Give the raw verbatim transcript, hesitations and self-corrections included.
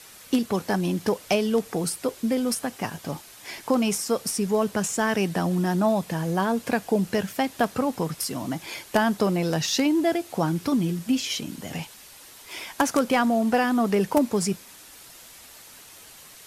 Il portamento è l'opposto dello staccato. Con esso si vuol passare da una nota all'altra con perfetta proporzione, tanto nell'ascendere quanto nel discendere. Ascoltiamo un brano del compositore